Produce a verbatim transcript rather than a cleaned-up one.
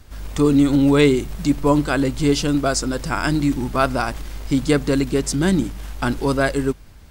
Tony Nweye debunked allegations by Senator Andy Uba that he gave delegates money and other irregularities